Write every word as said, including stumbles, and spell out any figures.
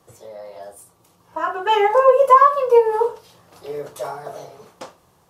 Serious. Papa Bear, who are you talking to? You darling.